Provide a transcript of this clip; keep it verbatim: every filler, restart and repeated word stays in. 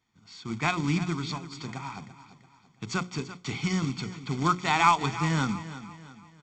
So we've got to leave the results to God. It's up to, to him to, to work that out with them.